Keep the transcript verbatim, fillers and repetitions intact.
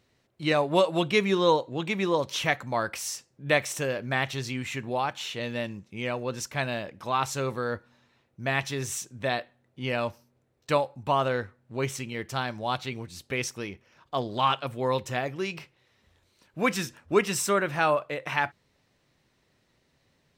Yeah, we'll we'll give you little we'll give you little check marks next to matches you should watch, and then you know we'll just kind of gloss over matches that you know don't bother wasting your time watching, which is basically a lot of World Tag League, which is which is sort of how it happened.